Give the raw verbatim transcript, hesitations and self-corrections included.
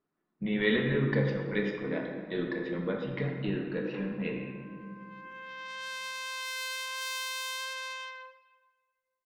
Niveles de educación preescolar: educación básica y educación media.